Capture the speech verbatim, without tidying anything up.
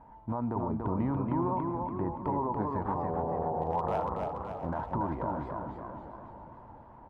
No han devuelto ni un duro de todo lo que se forra en Asturias.